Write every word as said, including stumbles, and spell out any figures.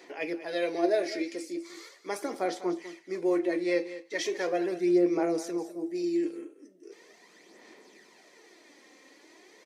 اگه پدر مادرش رو کسی مثلا فرض کن میبرد در یه جشن تولد، یه مراسم خوبی